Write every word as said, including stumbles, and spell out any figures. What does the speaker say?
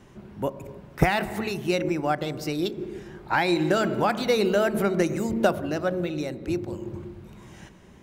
But carefully hear me what I am saying. I learned, what did I learn from the youth of eleven million people?